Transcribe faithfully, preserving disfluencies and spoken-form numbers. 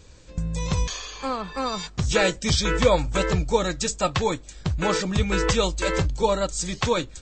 Я и ты живем в этом городе с тобой. Можем ли мы сделать этот город святой?